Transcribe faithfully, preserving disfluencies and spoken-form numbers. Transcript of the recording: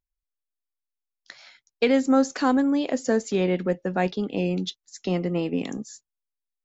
It is most commonly associated with the Viking Age Scandinavians.